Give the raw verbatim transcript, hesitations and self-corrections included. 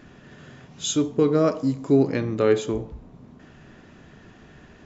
Superga Equal and Daiso